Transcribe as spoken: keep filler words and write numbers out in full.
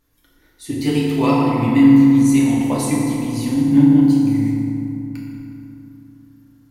Ce territoire est lui-même divisé en trois subdivisions non contiguës.